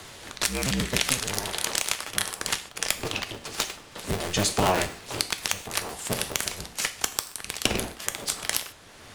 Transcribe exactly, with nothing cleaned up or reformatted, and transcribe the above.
Just buy.